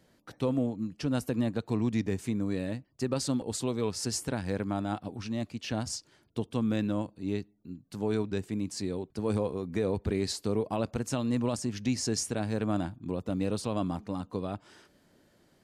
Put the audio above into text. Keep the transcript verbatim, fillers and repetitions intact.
K tomu, čo nás tak nejak ako ľudí definuje. Teba som oslovil sestra Hermana a už nejaký čas toto meno je tvojou definíciou tvojho geopriestoru, ale predsa nebola si vždy sestra Hermana. Bola tam Jaroslava Matláková.